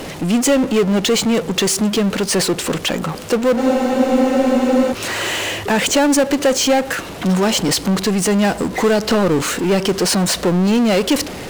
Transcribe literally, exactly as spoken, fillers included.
widzem i jednocześnie uczestnikiem procesu twórczego. To było... A chciałam zapytać, jak właśnie z punktu widzenia kuratorów, jakie to są wspomnienia, jakie w